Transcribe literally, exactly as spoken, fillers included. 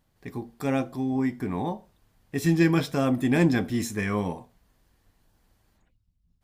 でこっからこう行くの？え死んじゃいましたみたいになんじゃんピースだよ。